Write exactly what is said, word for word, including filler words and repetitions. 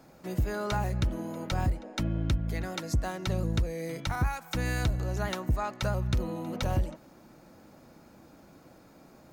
Me feel like nobody can understand the way I feel, cause I am fucked up totally.